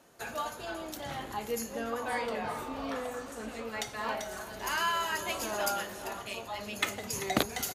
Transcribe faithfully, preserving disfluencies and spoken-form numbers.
Walking in the I didn't know something like that. Ah, thank you so much. Okay, let me continue.